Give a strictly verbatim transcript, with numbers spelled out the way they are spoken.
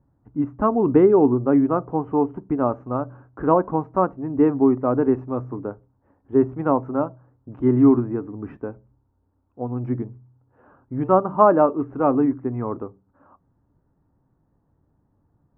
İstanbul Beyoğlu'nda Yunan konsolosluk binasına Kral Konstantin'in dev boyutlarda resmi asıldı. Resmin altına "Geliyoruz" yazılmıştı. onuncu gün. Yunan hala ısrarla yükleniyordu.